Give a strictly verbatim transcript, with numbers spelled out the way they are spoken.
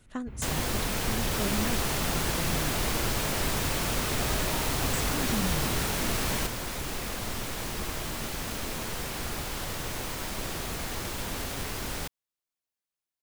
Fancy